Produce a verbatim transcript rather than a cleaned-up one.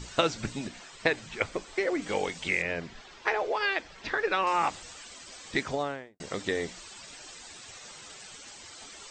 husband had, here we go again. I don't want, turn it off. Decline. Okay.